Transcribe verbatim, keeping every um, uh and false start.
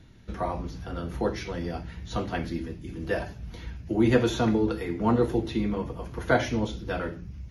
problems, and unfortunately, uh, sometimes even, even death. We have assembled a wonderful team of, of professionals that are